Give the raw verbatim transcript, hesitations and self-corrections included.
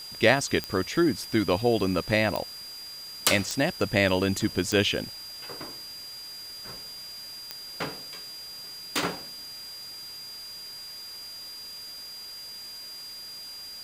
gasket protrudes through the hole in the panel, and snap the panel into position.